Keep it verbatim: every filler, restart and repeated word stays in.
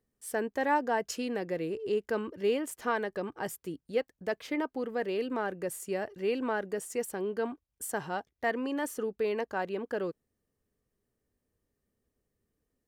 सन्तरागाछी नगरे एकं रेलस्थानकम् अस्ति यत् दक्षिणपूर्व रेलमार्गस्य रेलमार्गस्य सङ्गम सह टर्मिनस् रूपेण कार्यं करोति।